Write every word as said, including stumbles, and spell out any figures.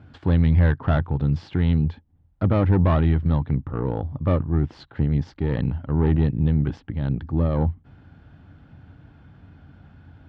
Flaming hair crackled and streamed. About her body of milk and pearl, about Ruth's creamy skin, a radiant nimbus began to glow.